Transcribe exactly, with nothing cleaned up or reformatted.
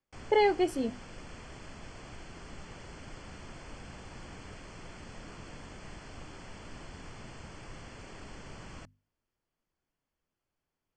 Creo que sí.